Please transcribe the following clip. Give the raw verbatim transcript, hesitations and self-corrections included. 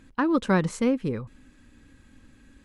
I will try to save you.